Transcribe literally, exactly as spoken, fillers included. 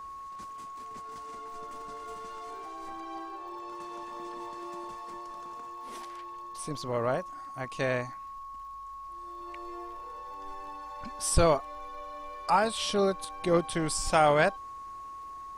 Seems about right. Okay. So I should go to Sauet